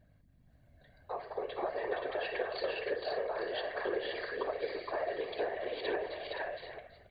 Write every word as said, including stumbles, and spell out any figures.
Aufgrund ausländischer Unterstützung, Unterstützung, politischer Krieg, Gott ist bei der Religion nicht Heiligkeit.